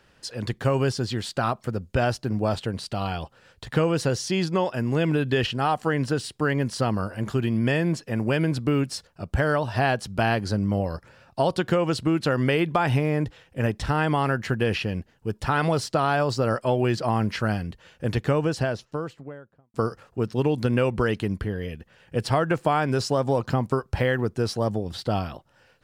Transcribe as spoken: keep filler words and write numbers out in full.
and Tecovas as your stop for the best in Western style. Tecovas has seasonal and limited edition offerings this spring and summer, including men's and women's boots, apparel, hats, bags, and more. All Tecovas boots are made by hand in a time-honored tradition with timeless styles that are always on trend. And Tecovas has first wear comfort with little to no break-in period. It's hard to find this level of comfort paired with this level of style.